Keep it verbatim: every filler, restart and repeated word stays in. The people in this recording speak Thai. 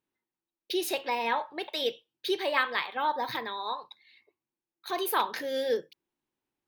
พี่เช็คแล้วไม่ติดพี่พยายามหลายรอบแล้วค่ะน้องข้อที่สองคือ